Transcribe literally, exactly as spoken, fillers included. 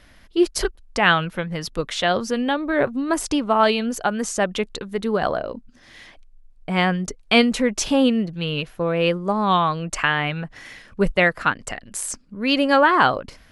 He took down from his bookshelves a number of musty volumes on the subject of the duello, and entertained me for a long time with their contents, reading aloud,